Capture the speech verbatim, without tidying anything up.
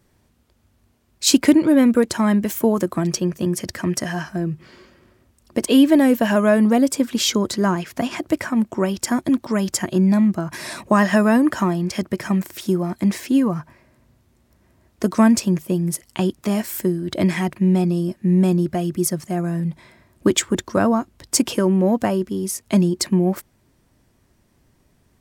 She couldn't remember a time before the grunting things had come to her home, but even over her own relatively short life they had become greater and greater in number, while her own kind had become fewer and fewer. The grunting things ate their food and had many, many babies of their own, which would grow up to kill more babies and eat more.